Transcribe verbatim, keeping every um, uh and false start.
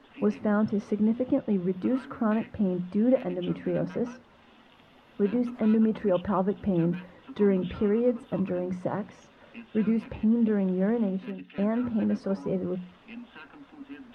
was found to significantly reduce chronic pain due to endometriosis, reduce endometrial pelvic pain during periods and during sex, reduce pain during urination, and pain associated with